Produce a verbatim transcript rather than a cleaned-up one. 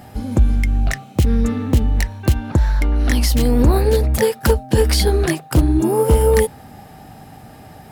Makes me wanna take a picture, make a movie with